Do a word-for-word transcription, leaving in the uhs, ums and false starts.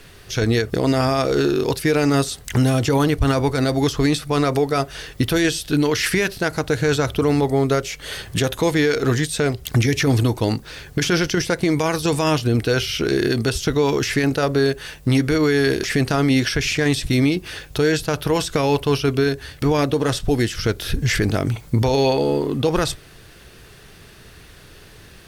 Ona otwiera nas na działanie Pana Boga, na błogosławieństwo Pana Boga i to jest no, świetna katecheza, którą mogą dać dziadkowie, rodzice dzieciom, wnukom. Myślę, że czymś takim bardzo ważnym też, bez czego święta by nie były świętami chrześcijańskimi, to jest ta troska o to, żeby była dobra spowiedź przed świętami, bo dobra spowiedź